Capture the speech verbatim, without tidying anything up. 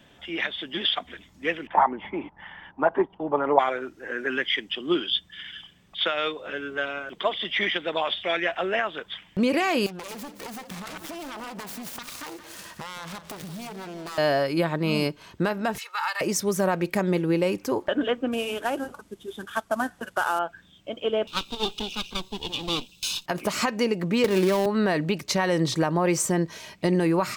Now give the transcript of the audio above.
he has to do something. لازم تعمل شيء. ما تكتب أنا أروح على the election to lose. So the Constitution of Australia allows it. ميراي يعني ما ما في بقى رئيس وزراء بيكمل ولايته. لازم يغيروا الكونستيتيوشن حتى ما يصير بقى انقلاب. التحدي الكبير اليوم البيج تشالنج لموريسون انه يوحد